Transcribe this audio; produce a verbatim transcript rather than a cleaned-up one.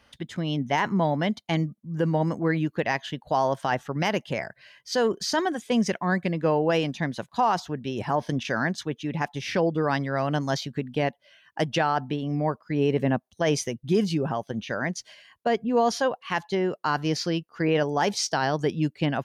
between that moment and the moment where you could actually qualify for Medicare. So some of the things that aren't going to go away in terms of cost would be health insurance, which you'd have to shoulder on your own unless you could get a job being more creative in a place that gives you health insurance. But you also have to obviously create a lifestyle that you can